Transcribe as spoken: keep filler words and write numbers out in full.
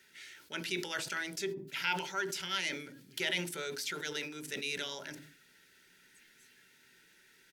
when people are starting to have a hard time getting folks to really move the needle and